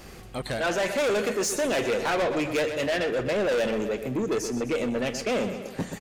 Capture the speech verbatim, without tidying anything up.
Okay. And I was like, hey, look at this thing I did. How about we get an enemy, a melee enemy that can do this in the in the next game?